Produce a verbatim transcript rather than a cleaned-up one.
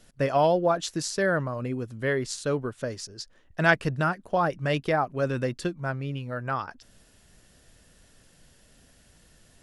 They all watched this ceremony with very sober faces, and I could not quite make out whether they took my meaning or not.